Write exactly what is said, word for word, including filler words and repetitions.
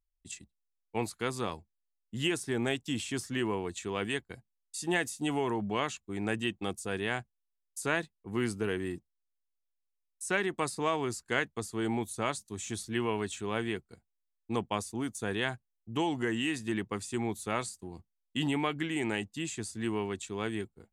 Он сказал: «Если найти счастливого человека, снять с него рубашку и надеть на царя, царь выздоровеет». Царь и послал искать по своему царству счастливого человека, но послы царя долго ездили по всему царству и не могли найти счастливого человека.